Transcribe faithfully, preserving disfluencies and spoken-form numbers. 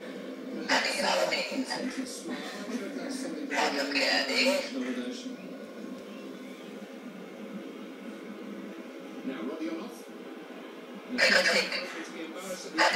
Radio creating. Now, radio off.